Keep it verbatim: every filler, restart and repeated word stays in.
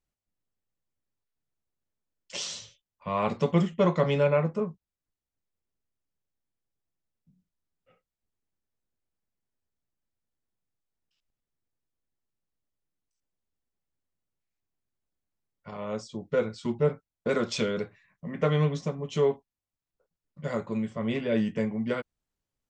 Harto, pero, pero caminan harto. Ah, súper, súper, pero chévere. A mí también me gusta mucho viajar con mi familia y tengo un viaje